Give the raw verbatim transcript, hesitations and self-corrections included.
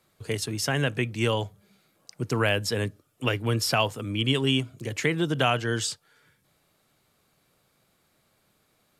Okay, so he signed that big deal with the Reds, and it like went south immediately. He got traded to the Dodgers.